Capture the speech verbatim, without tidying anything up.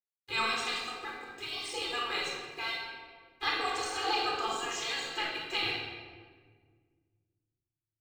Realmente é super compreensível mesmo, porque é muito estranho todos os dias o tempo inteiro.